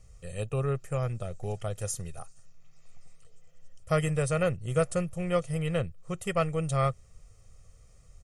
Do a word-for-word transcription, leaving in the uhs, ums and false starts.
애도를 표한다고 밝혔습니다. 박인 대사는 이 같은 폭력 행위는 후티 반군 장악